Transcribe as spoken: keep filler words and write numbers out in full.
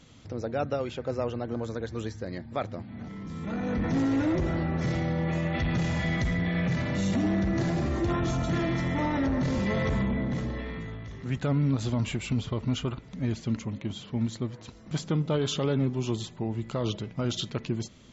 To zagadał i się okazało, że nagle można zagrać na dużej scenie. Warto. Witam, nazywam się Przemysław Myszer, jestem członkiem zespołu Myslowic. Występ daje szalenie dużo zespołowi, każdy, a jeszcze takie występy